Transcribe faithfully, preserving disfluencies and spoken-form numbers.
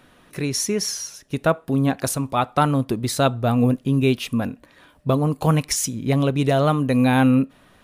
Krisis, kita punya kesempatan untuk bisa bangun engagement, bangun koneksi yang lebih dalam dengan